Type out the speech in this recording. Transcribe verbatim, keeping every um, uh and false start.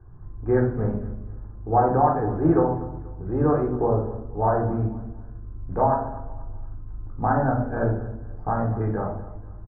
gives me y dot is zero, zero equals yb dot minus L sine theta